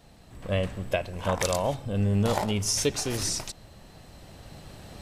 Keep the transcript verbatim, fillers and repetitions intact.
And that didn't help at all. And then that needs sixes.